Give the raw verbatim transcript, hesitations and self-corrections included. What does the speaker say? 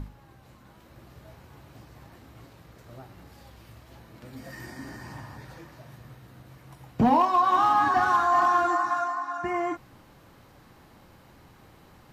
Paul